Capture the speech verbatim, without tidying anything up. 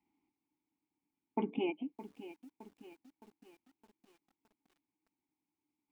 ¿Por qué? ¿Por qué? ¿Por qué? ¿Por qué? ¿Por qué?